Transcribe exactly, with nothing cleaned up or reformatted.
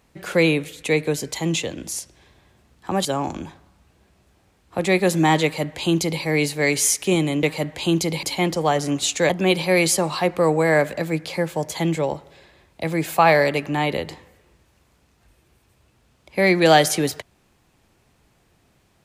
craved Draco's attentions. How much his own. How Draco's magic had painted Harry's very skin and Dick had painted tantalizing strip, had made Harry so hyper-aware of every careful tendril, every fire it ignited. Harry realized he was